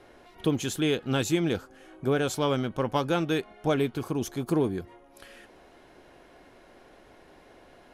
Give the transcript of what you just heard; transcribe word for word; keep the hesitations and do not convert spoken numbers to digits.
в том числе на землях, говоря словами пропаганды, политых русской кровью.